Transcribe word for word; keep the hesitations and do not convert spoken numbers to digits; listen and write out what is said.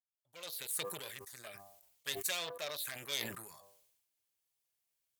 କେବଳ ଶେଷକୁ ରହିଥିଲା ପେଚା ଓ ତାର ସାଙ୍ଗ ଏଣ୍ଡୁଅ।